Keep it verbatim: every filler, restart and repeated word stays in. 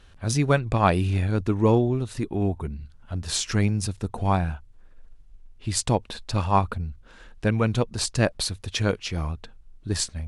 As he went by, he heard the roll of the organ and the strains of the choir. He stopped to hearken, then went up the steps of the churchyard, listening.